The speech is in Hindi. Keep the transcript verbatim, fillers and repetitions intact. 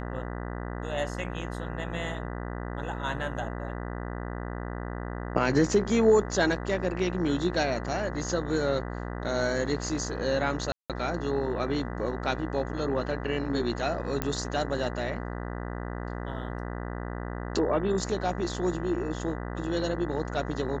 तो, तो ऐसे गीत सुनने में मतलब आनंद आता है। हाँ, जैसे कि वो चाणक्य करके एक म्यूजिक आया था ऋषभ रिक्सी राम सर का, जो अभी काफी पॉपुलर हुआ था, ट्रेंड में भी था, जो सितार बजाता है। हाँ। तो अभी उसके काफी सोच भी सोच वगैरह भी बहुत काफी जगहों